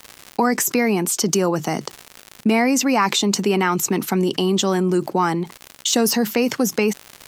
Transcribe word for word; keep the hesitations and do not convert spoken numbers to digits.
or experience to deal with it. Mary's reaction to the announcement from the angel in Luke one shows her faith was based